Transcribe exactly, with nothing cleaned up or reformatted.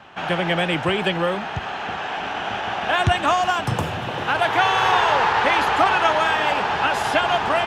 Giving him any breathing room. Erling Haaland! And a goal! He's put it away! A celebration!